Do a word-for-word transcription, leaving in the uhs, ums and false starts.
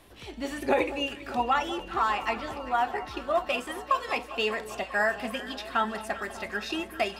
This is going to be Kawaii Pie. I just love her cute little face. This is probably my favorite sticker because they each come with separate sticker sheets that you